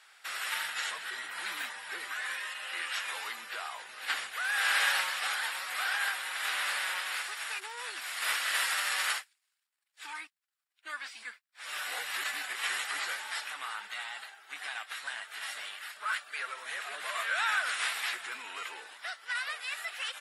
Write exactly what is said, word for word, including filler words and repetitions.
Something really big is going down. What's that noise? Sorry, nervous here. Walt Disney Pictures presents. Come on, Dad. We've got a planet to save. Rock me a little hip, boy. Chicken Little.